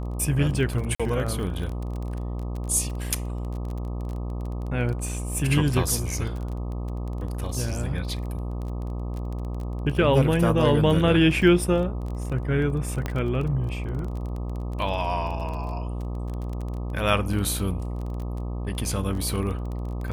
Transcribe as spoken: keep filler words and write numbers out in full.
Sivilce konuşuyor olarak abi. Söyleyeceğim. Si- evet, sivilce konuşuyor. Çok tatsızdı gerçekten. Peki bunlar Almanya'da Almanlar yaşıyorsa Sakarya'da Sakarlar mı yaşıyor? Aa, neler diyorsun? Peki sana bir soru.